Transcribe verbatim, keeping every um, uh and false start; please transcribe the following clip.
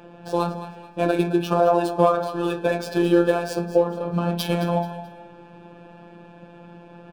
Fun, and I get to try all these products really thanks to your guys' support of my channel.